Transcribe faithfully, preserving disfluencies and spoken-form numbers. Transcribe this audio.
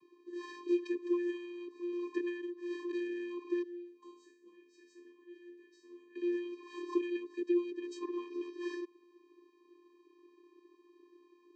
y que puede tener con el objetivo de transformarla.